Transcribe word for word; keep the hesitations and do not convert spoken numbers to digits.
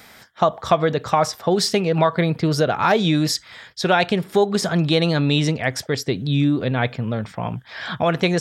help cover the cost of hosting and marketing tools that I use so that I can focus on getting amazing experts that you and I can learn from. I want to take this